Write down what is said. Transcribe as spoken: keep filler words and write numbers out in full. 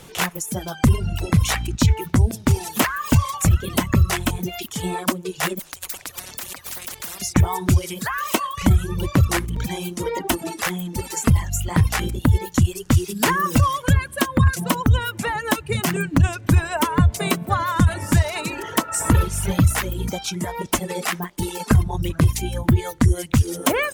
Carousel, boom, boom, chicken, chicken, boom, boom. Take it like a man if you can when you hit it. Strong with it. Playing with the booty, playing with the booty, playing with the slap, slap, hit it, hit it, get it, get it, get it. Say, say, say that you love me till it in my ear. Come on, make me feel real good, good.